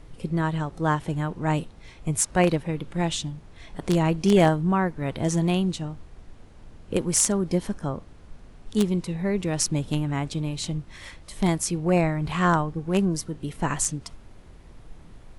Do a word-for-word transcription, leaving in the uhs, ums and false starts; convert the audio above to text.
He could not help laughing outright, in spite of her depression, at the idea of Margaret as an angel. It was so difficult, even to her dressmaking imagination, to fancy where and how the wings would be fastened.